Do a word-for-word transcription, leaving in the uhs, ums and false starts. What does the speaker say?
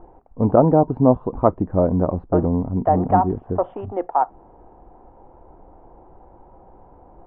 Und dann gab es noch Praktika in der Ausbildung. Und dann gab es verschiedene Praktika.